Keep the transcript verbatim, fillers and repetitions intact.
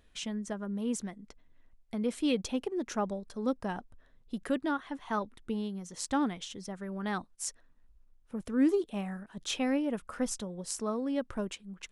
expressions of amazement, and if he had taken the trouble to look up, he could not have helped being as astonished as everyone else. For through the air a chariot of crystal was slowly approaching, which